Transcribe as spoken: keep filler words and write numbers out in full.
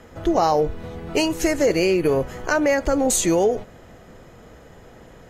atual. Em fevereiro, a Meta anunciou